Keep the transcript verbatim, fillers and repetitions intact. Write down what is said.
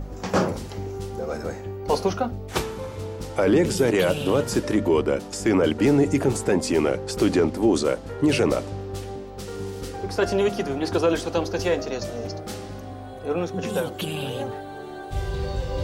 Давай, давай. Толстушка? Олег Заря, двадцать три года, сын Альбины и Константина, студент вуза, не женат. Вы, кстати, не выкидывай, мне сказали, что там статья интересная есть. Вернусь, почитаю.